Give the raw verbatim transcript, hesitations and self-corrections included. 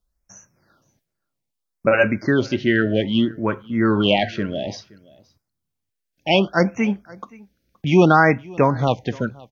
But I'd be curious to hear what you what your reaction was. And I think you and I don't have different